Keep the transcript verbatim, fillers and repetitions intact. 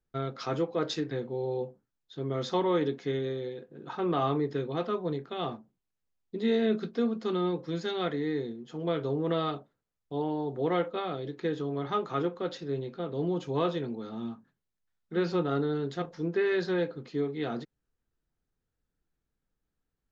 가족같이 되고 정말 서로 이렇게 한 마음이 되고 하다 보니까 이제 그때부터는 군 생활이 정말 너무나 어 뭐랄까 이렇게 정말 한 가족같이 되니까 너무 좋아지는 거야. 그래서 나는 참 군대에서의 그 기억이 아직